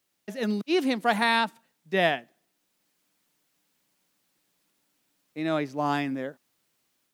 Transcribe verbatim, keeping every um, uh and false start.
and leave him for half dead. You know, he's lying there.